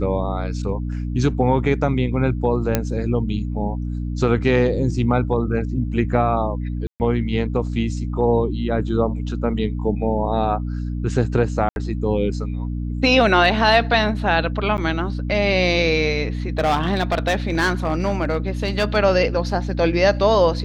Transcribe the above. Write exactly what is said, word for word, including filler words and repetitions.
a eso. Y supongo que también con el pole dance es lo mismo, solo que encima el pole dance implica el movimiento físico y ayuda mucho también como a desestresarse y todo eso, ¿no? Sí, uno deja de pensar, por lo menos, eh, si trabajas en la parte de finanzas o números, qué sé yo, pero de, o sea, se te olvida todo. Si